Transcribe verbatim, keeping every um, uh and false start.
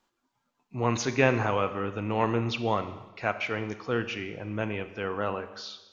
Once again, however, the Normans won, capturing the clergy and many of their relics.